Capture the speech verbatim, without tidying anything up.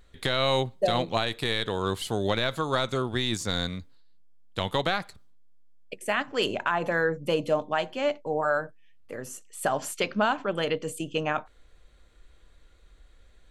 go, so, don't like it, or for whatever other reason, don't go back. Exactly. Either they don't like it, or there's self-stigma related to seeking out.